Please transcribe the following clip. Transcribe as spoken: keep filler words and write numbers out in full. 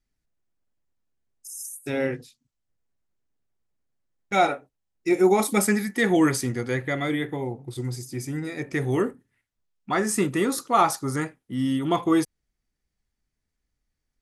Certo. Cara, eu, eu gosto bastante de terror, assim, tanto é que a maioria que eu costumo assistir, assim, é terror. Mas, assim, tem os clássicos, né? E uma coisa